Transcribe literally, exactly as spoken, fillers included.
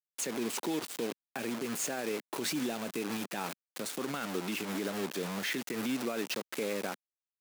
secolo scorso a ripensare così la maternità, trasformando, dice Michela Murgia, in una scelta individuale ciò che era